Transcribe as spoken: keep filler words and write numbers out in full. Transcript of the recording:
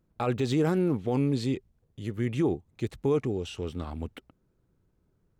الجزیراہن ووٚن زِ یہِ ویڈیو کِتھ پٲٹھۍ اوس سوزنہٕ آمُت۔